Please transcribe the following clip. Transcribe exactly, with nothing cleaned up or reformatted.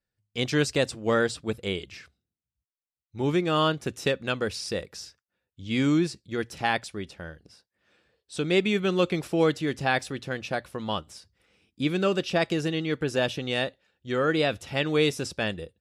Interest gets worse with age. Moving on to tip number six, use your tax returns. So maybe you've been looking forward to your tax return check for months. Even though the check isn't in your possession yet, you already have ten ways to spend it.